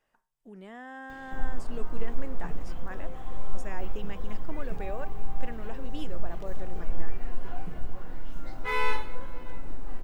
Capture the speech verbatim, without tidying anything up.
unas locuras mentales, ¿vale? O sea, y te imaginas como lo peor, pero no lo has vivido para podértelo imaginar.